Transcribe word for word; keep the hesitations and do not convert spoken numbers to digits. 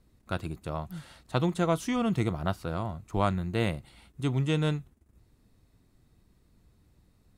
가 되겠죠. 음. 자동차가 수요는 되게 많았어요. 좋았는데 이제 문제는